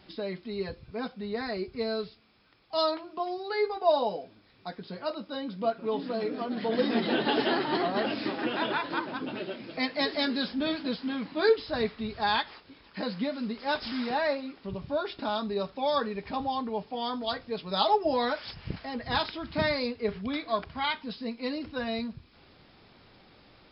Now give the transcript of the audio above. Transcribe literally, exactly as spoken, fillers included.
safety at F D A is unbelievable. I could say other things, but we'll say unbelievable. All right? and, and, and this new this new Food Safety Act has given the F D A, for the first time, the authority to come onto a farm like this without a warrant and ascertain if we are practicing anything